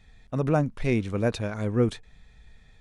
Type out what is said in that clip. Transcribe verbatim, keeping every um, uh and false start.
On the blank page of a letter I wrote,